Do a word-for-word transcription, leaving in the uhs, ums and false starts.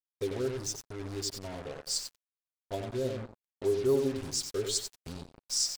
They were his earliest models. On them were building his first beams.